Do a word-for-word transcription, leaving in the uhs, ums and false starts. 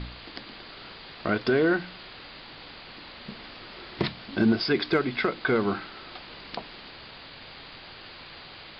right there, and the six thirty truck cover.